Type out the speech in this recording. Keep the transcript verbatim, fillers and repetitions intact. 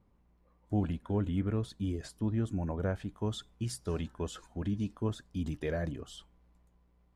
Publicó libros y estudios monográficos históricos, jurídicos y literarios.